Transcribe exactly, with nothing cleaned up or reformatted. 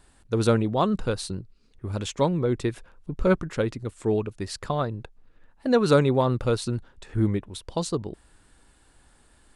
There was only one person who had a strong motive for perpetrating a fraud of this kind, and there was only one person to whom it was possible.